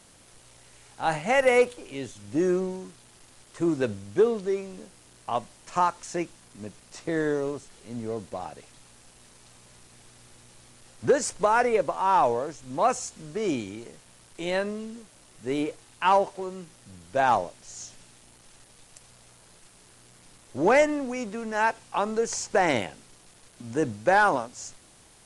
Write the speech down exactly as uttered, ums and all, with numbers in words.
A headache is due to the building of toxic materials in your body. This body of ours must be in the alkaline balance. When we do not understand the balance